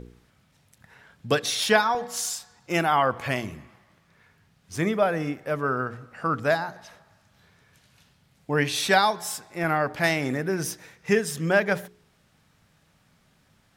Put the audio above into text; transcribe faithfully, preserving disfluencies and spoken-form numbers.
but shouts in our pain. Has anybody ever heard that? Where he shouts in our pain. It is his megaphone